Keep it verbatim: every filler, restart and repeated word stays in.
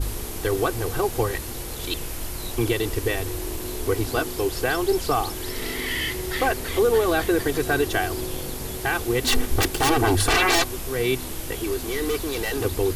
There was no help for it. She can get into bed, where he slept both sound and soft. But a little while after, the princess had a child, at which the king grew so much with rage that he was near making an end of both